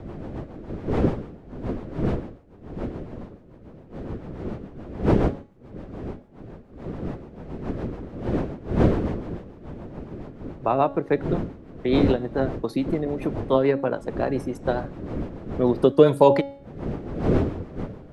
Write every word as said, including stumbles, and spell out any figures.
Va, va, perfecto. Sí, la neta, pues sí, tiene mucho todavía para sacar y sí está. Me gustó tu enfoque